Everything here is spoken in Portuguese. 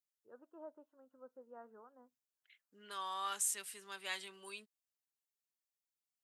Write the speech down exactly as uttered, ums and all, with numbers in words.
Eu vi que recentemente você viajou, né? Nossa, eu fiz uma viagem muito